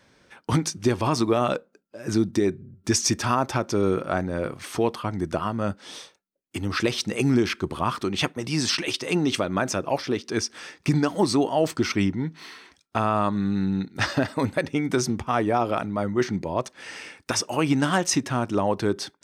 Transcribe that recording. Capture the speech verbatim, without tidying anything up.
Und der war sogar, also der, das Zitat hatte eine vortragende Dame in einem schlechten Englisch gebracht. Und ich habe mir dieses schlechte Englisch, weil meins halt auch schlecht ist, genau so aufgeschrieben. Ähm, und dann hing das ein paar Jahre an meinem Vision Board. Das Originalzitat lautet: